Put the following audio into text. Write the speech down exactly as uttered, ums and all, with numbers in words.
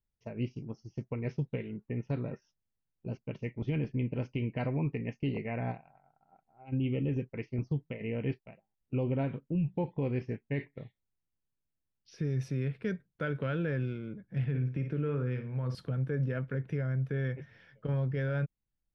pesadísimos y se ponía súper intensas las, las persecuciones, mientras que en Carbon tenías que llegar a, a niveles de presión superiores para lograr un poco de ese efecto. Sí, sí, es que tal cual el, el título de Most Wanted ya prácticamente como quedó